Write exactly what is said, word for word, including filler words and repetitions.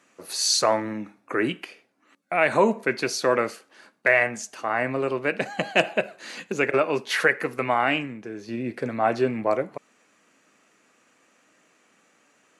sung Greek. I hope it just sort of bends time a little bit. It's like a little trick of the mind, as you, you can imagine what it